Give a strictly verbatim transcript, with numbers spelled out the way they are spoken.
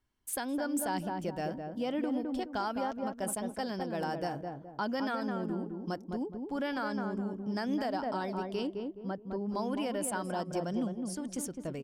ಸಂಗಮ್ ಸಾಹಿತ್ಯದ ಎರಡು ಮುಖ್ಯ ಕಾವ್ಯಾತ್ಮಕ ಸಂಕಲನಗಳಾದ ಅಗನಾನೂರು ಮತ್ತು ಪುರನಾನೂರು ನಂದರ ಆಳ್ವಿಕೆ ಮತ್ತು ಮೌರ್ಯರ ಸಾಮ್ರಾಜ್ಯವನ್ನು ಸೂಚಿಸುತ್ತವೆ.